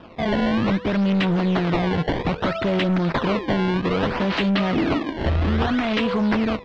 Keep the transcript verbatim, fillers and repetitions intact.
El terminó general hasta que demostró peligrosa señal. Ya me dijo, mira